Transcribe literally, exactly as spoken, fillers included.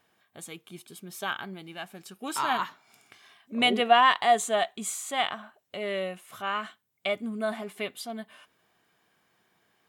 altså ikke giftes med zaren, men i hvert fald til Rusland. Ah. Men oh. det var altså især øh, fra atten halvfemserne,